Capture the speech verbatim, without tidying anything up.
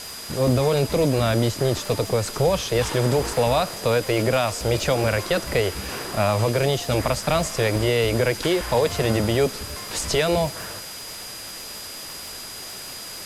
Вот довольно трудно объяснить, что такое сквош. Если в двух словах, то это игра с мячом и ракеткой э, в ограниченном пространстве, где игроки по очереди бьют в стену.